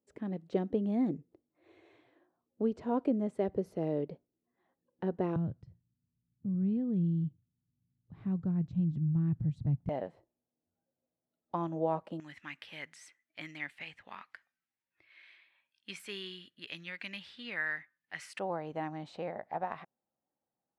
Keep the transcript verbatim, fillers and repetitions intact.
It's kind of jumping in. We talk in this episode about really how God changed my perspective on walking with my kids in their faith walk. You see, and you're going to hear a story that I'm going to share about how